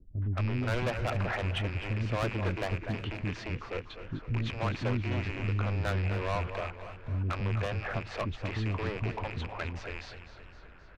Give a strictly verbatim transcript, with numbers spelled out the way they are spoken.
I'm no less apprehension inside the length and keep the secret, which might so easily become known hereafter, and would then have such disagreeable consequences.